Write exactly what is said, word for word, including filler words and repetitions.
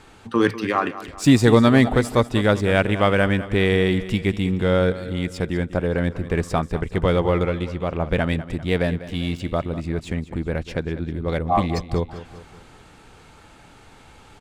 verticali. Sì, secondo me in quest'ottica se arriva veramente il ticketing eh, inizia a diventare veramente interessante, perché poi dopo allora lì si parla veramente di eventi, si parla di situazioni in cui per accedere tu devi pagare un biglietto.